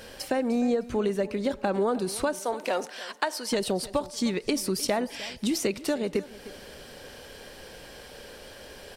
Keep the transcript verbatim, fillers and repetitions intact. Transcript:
familles pour les accueillir. Pas moins de soixante-quinze associations sportives et sociales du secteur étaient